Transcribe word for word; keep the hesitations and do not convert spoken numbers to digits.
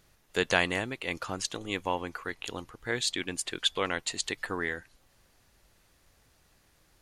The dynamic and constantly evolving curriculum prepares students to explore an artistic career.